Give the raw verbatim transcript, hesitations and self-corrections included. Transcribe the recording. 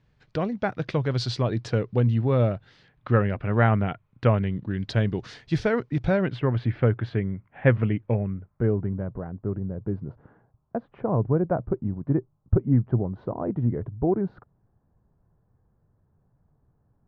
Dialing back the clock ever so slightly to when you were growing up and around that dining room table, your, fer- your parents are obviously focusing heavily on building their brand, building their business. As a child, where did that put you? Did it put you to one side? Did you go to boarding school?